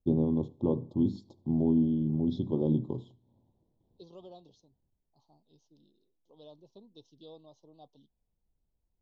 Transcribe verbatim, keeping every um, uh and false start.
Tiene unos plot twists muy, muy psicodélicos. Es Robert Anderson. Ajá, es el Robert Anderson decidió no hacer una película